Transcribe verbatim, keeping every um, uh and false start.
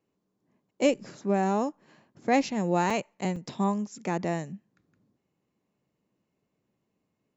Acwell Fresh and White and Tong's Garden